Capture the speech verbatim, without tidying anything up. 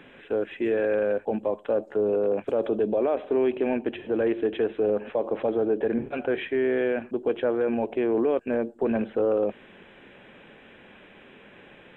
să fie compactat stratul de balastru, îi chemăm pe cei de la I S C să facă faza determinantă și după ce avem ok-ul lor, ne punem să